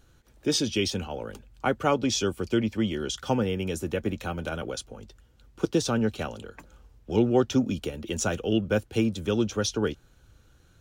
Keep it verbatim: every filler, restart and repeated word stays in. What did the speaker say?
This is Jason Holleran. I proudly served for thirty-three years, culminating as the Deputy Commandant at West Point. Put this on your calendar. World War Two weekend inside Old Bethpage Village Restoration.